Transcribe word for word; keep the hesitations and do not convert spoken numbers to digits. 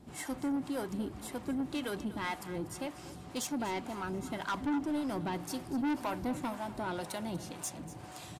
সতেরোটি অধিক সতেরোটির অধিক আয়াত রয়েছে। এসব আয়াতে মানুষের আভ্যন্তরীণ ও বাহ্যিক উভয় পর্দা সংক্রান্ত আলোচনা এসেছে।